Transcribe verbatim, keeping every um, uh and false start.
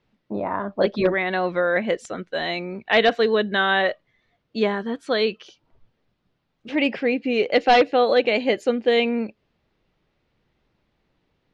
Yeah. Like, like you ran over or hit something. I definitely would not. Yeah, that's like pretty creepy. If I felt like I hit something